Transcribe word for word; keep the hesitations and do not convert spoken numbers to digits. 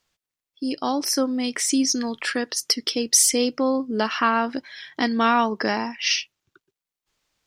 He also makes seasonal trips to Cape Sable, Le Havre and Marl Gash.